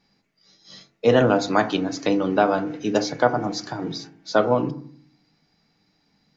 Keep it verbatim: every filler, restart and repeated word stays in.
Eren les màquines que inundaven i dessecaven els camps, segon.